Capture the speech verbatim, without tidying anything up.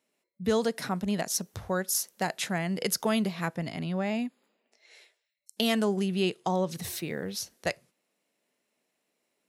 build a company that supports that trend, it's going to happen anyway, and alleviate all of the fears that